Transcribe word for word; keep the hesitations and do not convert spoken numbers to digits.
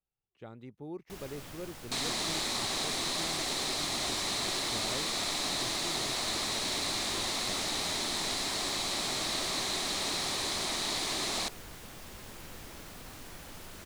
چاندی پوٗر چھُ بالیشور ضِلعس منٛز